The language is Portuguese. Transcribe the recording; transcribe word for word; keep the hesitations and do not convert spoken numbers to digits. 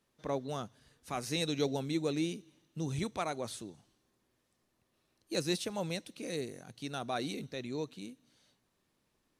para alguma fazenda ou de algum amigo ali no Rio Paraguaçu. E às vezes tinha momento que aqui na Bahia, interior aqui,